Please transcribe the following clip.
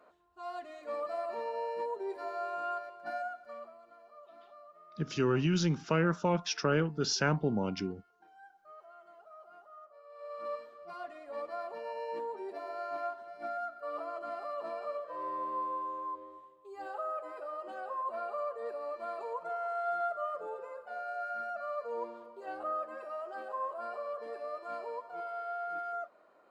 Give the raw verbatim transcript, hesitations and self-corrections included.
If you are using Firefox, try out the sample module.